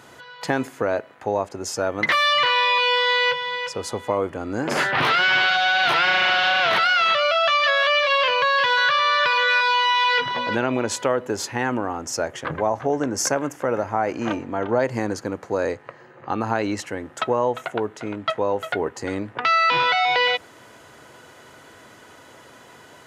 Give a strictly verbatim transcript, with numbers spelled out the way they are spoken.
tenth fret, pull off to the seventh. So, so far we've done this. And then I'm going to start this hammer-on section. While holding the seventh fret of the high E, my right hand is going to play on the high E string twelve, fourteen, twelve, fourteen.